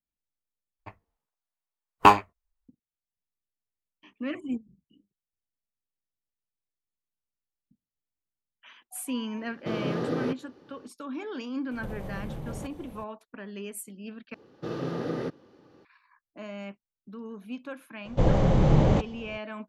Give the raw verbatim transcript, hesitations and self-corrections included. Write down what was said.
Não existe. Sim, né, eh, ultimamente eu tô estou relendo, na verdade, porque eu sempre volto para ler esse livro que é eh, do Viktor Frankl. Ele era um